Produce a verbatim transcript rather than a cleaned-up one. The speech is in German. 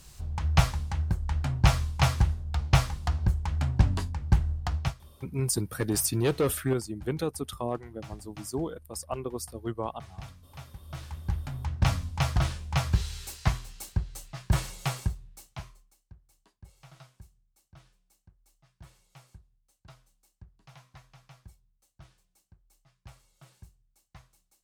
Hemden sind prädestiniert dafür, sie im Winter zu tragen, wenn man sowieso etwas anderes darüber anhat.